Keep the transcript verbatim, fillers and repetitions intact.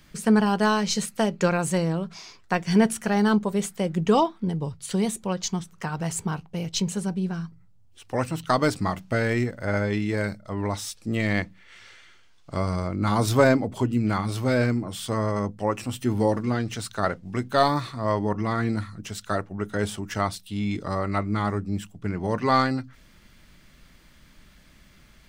Jsem ráda, že jste dorazil, tak hned z kraje nám povězte, kdo nebo co je společnost K B SmartPay a čím se zabývá. Společnost K B SmartPay je vlastně názvem, obchodním názvem společnosti Worldline Česká republika. Worldline Česká republika je součástí nadnárodní skupiny Worldline.